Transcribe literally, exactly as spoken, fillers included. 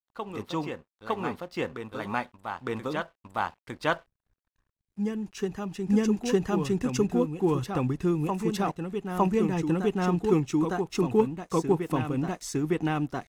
không ngừng phát triển, không ngừng phát triển bền lành mạnh và bền vững và thực chất. Nhân chuyến thăm chính thức Nhân Trung Quốc, chuyến thăm chính thức Trung Quốc của Tổng Bí thư Nguyễn Phú Trọng, phóng viên Đài Tiếng nói Việt Nam thường trú tại Trung Quốc có cuộc phỏng vấn đại sứ Việt Nam tại